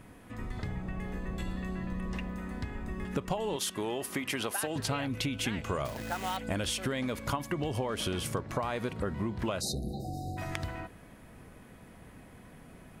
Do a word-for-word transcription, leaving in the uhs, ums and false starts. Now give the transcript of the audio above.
The Polo School features a full-time teaching pro and a string of comfortable horses for private or group lessons.